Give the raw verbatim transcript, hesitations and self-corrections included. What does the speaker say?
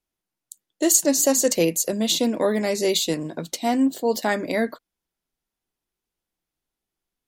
This necessitates a mission organization of ten full-time aircrew.